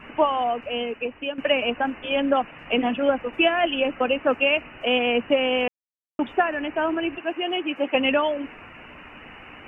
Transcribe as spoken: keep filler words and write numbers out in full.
Eh, que siempre están pidiendo en ayuda social, y es por eso que eh, se usaron estas dos manifestaciones y se generó un